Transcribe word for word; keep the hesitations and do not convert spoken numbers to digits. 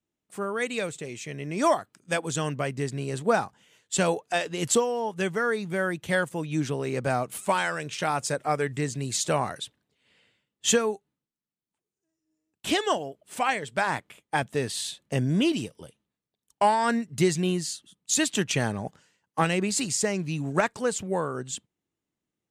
for a radio station in New York that was owned by Disney as well. So uh, it's all, they're very, very careful usually about firing shots at other Disney stars. So Kimmel fires back at this immediately on Disney's sister channel on A B C, saying the reckless words